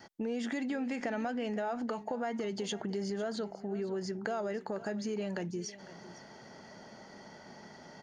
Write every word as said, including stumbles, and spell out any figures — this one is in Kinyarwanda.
mu ijwi ryumvikanamo agahinda bavuga ko bagerageje kugeza ibibazo ku buyobozi bwabo ariko bakabyirengagiza